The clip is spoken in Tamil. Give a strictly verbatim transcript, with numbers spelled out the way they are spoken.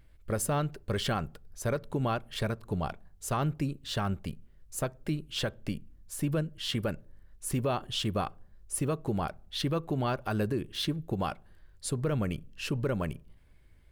பிரசாந்த் பிரஷாந்த், சரத்குமார் ஷரத்குமார், சாந்தி ஷாந்தி, சக்தி ஷக்தி, சிவன் ஷிவன், சிவா ஷிவா, சிவகுமார் ஷிவகுமார் அல்லது ஷிவ்குமார், சுப்பிரமணி ஷுப்ரமணி.